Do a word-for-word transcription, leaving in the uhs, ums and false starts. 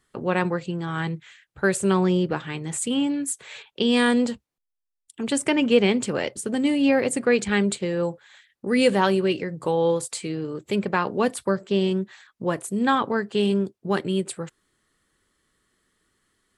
what I'm working on personally behind the scenes. And I'm just going to get into it. So the new year, it's a great time to reevaluate your goals, to think about what's working, what's not working, what needs refinement.